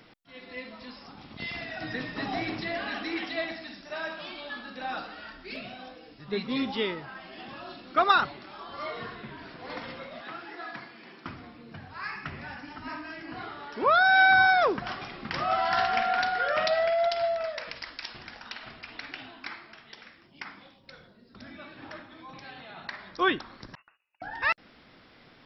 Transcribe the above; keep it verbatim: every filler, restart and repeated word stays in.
They've just the, the D J the D J just started over the drop. The, the D J. Come on. Woo! Oi!